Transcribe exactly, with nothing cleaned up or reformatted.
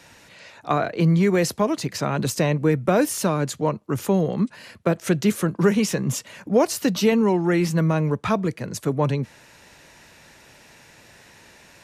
Uh, in U S politics, I understand, where both sides want reform, but for different reasons. What's the general reason among Republicans for wanting